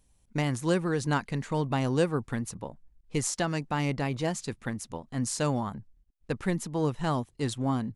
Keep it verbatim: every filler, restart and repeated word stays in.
Man's liver is not controlled by a liver principle, his stomach by a digestive principle, and so on. The principle of health is one.